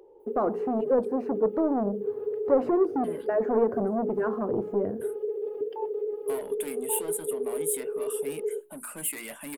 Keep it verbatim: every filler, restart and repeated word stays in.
保持一个姿势不动，对身体来说也可能会比较好一些。哦，对，你说的这种劳逸结合很很科学，也很有